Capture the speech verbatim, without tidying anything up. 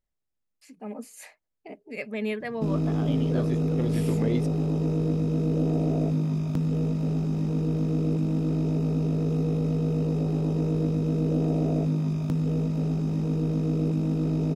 Estamos, venir de Bogotá a venir a Pero si, pero si tú me dices,